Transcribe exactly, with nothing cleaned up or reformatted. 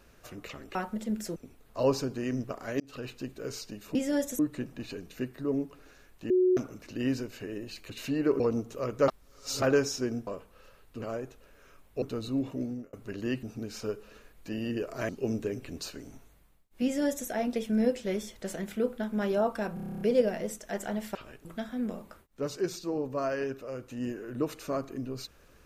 Mit dem Zug. Außerdem beeinträchtigt es die frühkindliche Entwicklung, die Lern- und Lesefähigkeit. Viele und äh, das alles sind äh, Untersuchungen, Belegnisse, die ein Umdenken zwingen. Wieso ist es eigentlich möglich, dass ein Flug nach Mallorca billiger ist als eine Fahrt nach Hamburg? Das ist so, weil äh, die Luftfahrtindustrie